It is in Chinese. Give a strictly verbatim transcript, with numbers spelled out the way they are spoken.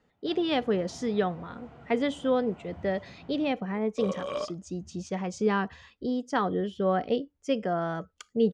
E T F 也适用吗？还是说你觉得 E T F 它在进场的时机，其实还是要依照就是说，哎，这个你